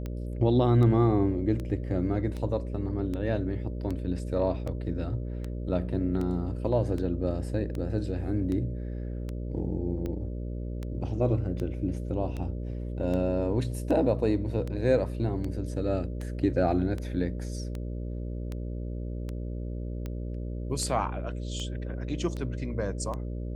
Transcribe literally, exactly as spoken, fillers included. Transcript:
والله أنا ما قلت لك ما قد حضرت لأنهم العيال ما يحطون في الاستراحة وكذا. لكن آه، خلاص أجل بس- بسجل عندي وبحضرها أجل في الاستراحة. أه وش تتابع طيب مس- غير أفلام مسلسلات كذا على نتفليكس؟ بص ع- اكيد اكيد شفت بريكنج باد صح؟